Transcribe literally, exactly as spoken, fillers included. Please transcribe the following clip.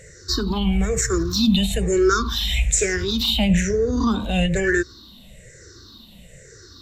Seconde main, enfin guide de seconde main qui arrive chaque jour euh, dans le